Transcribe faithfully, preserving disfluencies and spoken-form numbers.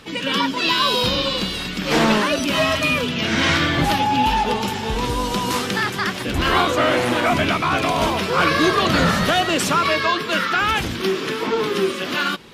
Segala pulau. Ay, viene. ¡Profes, dame la mano! ¿Alguno de ustedes sabe dónde están?